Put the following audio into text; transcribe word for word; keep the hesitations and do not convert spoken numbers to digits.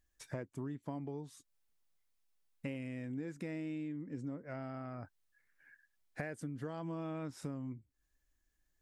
had three fumbles. And this game is no uh, had some drama, some